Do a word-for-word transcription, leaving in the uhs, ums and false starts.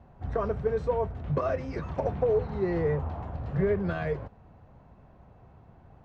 Trying to finish off, buddy. Oh, yeah. Good night.